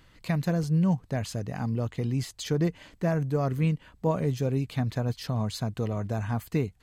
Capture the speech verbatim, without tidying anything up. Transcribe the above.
کمتر از نه درصد املاک لیست شده در داروین با اجاره کمتر از چهارصد دلار در هفته